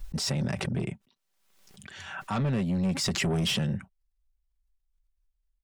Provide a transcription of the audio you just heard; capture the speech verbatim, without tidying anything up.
insane that can be. I'm in a unique situation